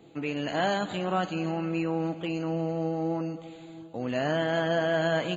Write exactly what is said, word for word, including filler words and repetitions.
بالآخرة هم يوقنون أولئك